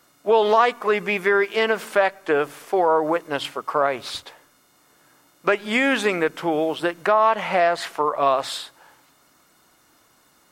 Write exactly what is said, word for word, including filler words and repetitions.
will likely be very ineffective for our witness for Christ. But using the tools that God has for us